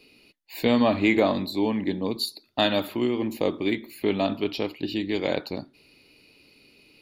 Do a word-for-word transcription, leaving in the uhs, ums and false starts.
Firma Heger und Sohn genutzt, einer früheren Fabrik für landwirtschaftliche Geräte.